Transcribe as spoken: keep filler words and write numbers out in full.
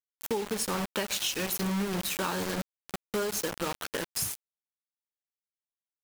focus on textures and moods rather than words or properties.